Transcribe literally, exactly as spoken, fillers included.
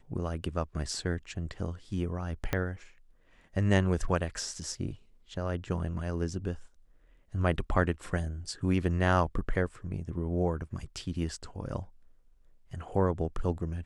will I give up my search until he or I perish? And then with what ecstasy shall I join my Elizabeth and my departed friends, who even now prepare for me the reward of my tedious toil and horrible pilgrimage?